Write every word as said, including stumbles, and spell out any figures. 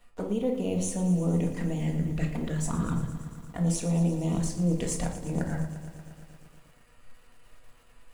The leader gave some word of command and beckoned us on, and the surrounding mass moved a step nearer.